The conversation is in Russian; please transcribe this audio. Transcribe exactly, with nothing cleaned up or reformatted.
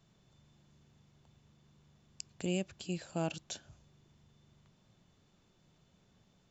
крепкий хард